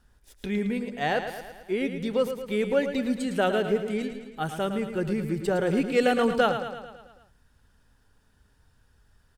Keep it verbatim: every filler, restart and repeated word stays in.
Streaming apps एक दिवस cable टीव्हीची जागा घेतील असा मी कधी विचारही केला नव्हता.